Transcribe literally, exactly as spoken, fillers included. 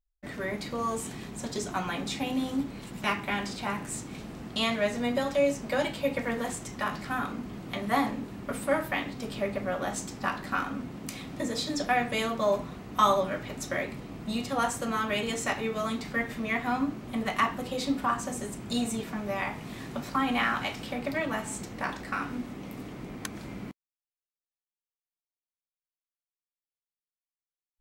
Career tools such as online training, background checks, and resume builders, go to caregiver list dot com and then refer a friend to caregiver list dot com. Positions are available all over Pittsburgh. You tell us the mile radius that you're willing to work from your home, and the application process is easy from there. Apply now at caregiver list dot com.